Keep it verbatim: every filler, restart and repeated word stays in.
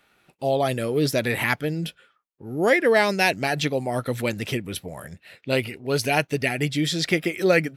All I know is that it happened right around that magical mark of when the kid was born. Like, was that the daddy juices kicking? Like,